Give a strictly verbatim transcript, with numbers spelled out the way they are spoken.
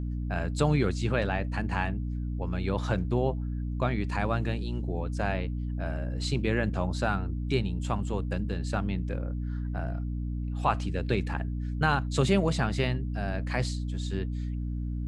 呃，终于有机会来谈谈我们有很多关于台湾跟英国在呃性别认同上、电影创作等等上面的呃话题的对谈。那首先我想先呃开始就是